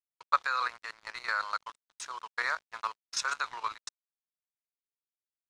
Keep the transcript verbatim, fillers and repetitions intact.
el paper de l'enginyeria en la construcció europea i en el procés de globalització.